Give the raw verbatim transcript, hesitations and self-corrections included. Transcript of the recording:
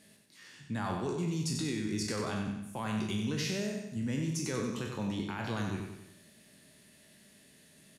Now, what you need to do is go and find English here. You may need to go and click on the Add Language.